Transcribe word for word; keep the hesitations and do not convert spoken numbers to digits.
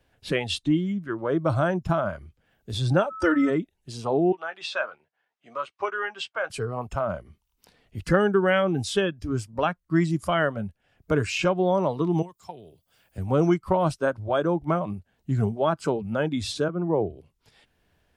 saying, Steve, you're way behind time. This is not thirty-eight. This is old ninety-seven. You must put her in dispenser on time. He turned around and said to his black, greasy fireman, better shovel on a little more coal, and when we cross that White Oak Mountain, you can watch old ninety-seven roll.